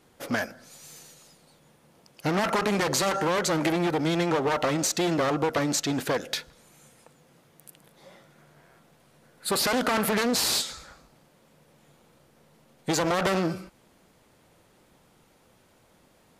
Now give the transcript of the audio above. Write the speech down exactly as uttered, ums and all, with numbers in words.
man. I'm not quoting the exact words, I'm giving you the meaning of what Einstein, Albert Einstein felt. So self-confidence is a modern